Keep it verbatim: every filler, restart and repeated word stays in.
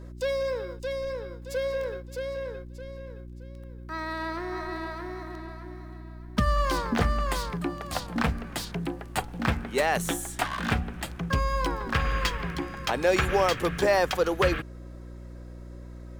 Yes. I know you weren't prepared for the way we